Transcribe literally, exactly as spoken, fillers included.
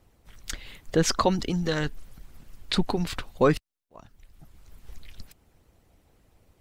Das kommt in der Zukunft häufig vor.